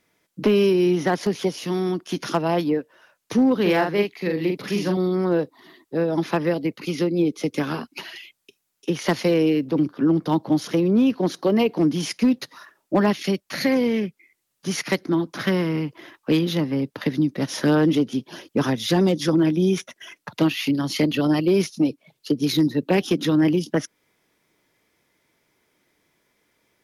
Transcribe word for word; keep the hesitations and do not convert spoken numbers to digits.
des associations qui travaillent pour et avec les prisons, euh, euh, en faveur des prisonniers, et cetera. Et ça fait donc longtemps qu'on se réunit, qu'on se connaît, qu'on discute. On l'a fait très discrètement, très... Vous voyez, j'avais prévenu personne, j'ai dit, il y aura jamais de journaliste. Pourtant, je suis une ancienne journaliste, mais j'ai dit, je ne veux pas qu'il y ait de journaliste parce que